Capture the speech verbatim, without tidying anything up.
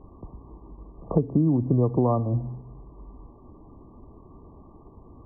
Какие у тебя планы?